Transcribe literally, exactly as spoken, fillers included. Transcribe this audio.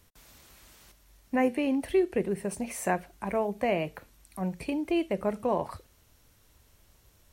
Wna i fynd rhywbryd wythnos nesaf ar ôl deg, ond cyn deuddeg o'r gloch.